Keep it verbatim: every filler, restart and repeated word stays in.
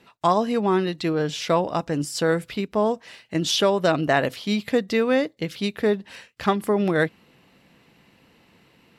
All he wanted to do is show up and serve people and show them that if he could do it, if he could come from where